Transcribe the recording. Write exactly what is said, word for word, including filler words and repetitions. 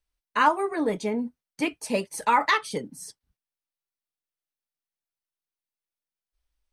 Our religion dictates our actions.